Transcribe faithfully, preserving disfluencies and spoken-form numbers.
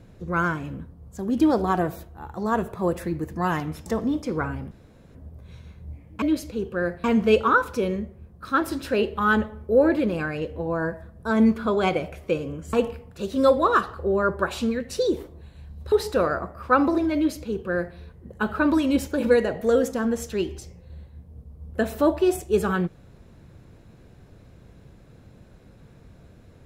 rhyme. So we do a lot of, a lot of poetry with rhymes. Don't need to rhyme. A newspaper, and they often concentrate on ordinary or unpoetic things, like taking a walk or brushing your teeth, poster or crumbling the newspaper, a crumbly newspaper that blows down the street. The focus is on